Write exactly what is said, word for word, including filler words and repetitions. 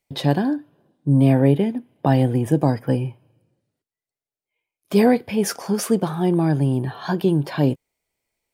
Chetta, narrated by Eliza Barkley. Derek paced closely behind Marlene, hugging tight.